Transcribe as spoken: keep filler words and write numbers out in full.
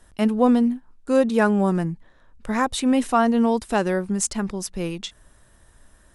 And woman, good young woman, perhaps you may find an old feather of Miss Temple's page.